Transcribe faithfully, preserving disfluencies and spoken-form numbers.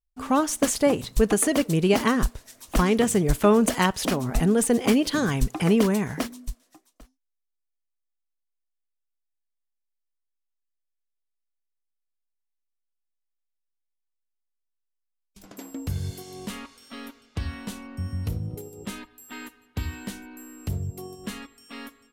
Cross the state with the Civic Media app. Find us in your phone's app store and listen anytime, anywhere.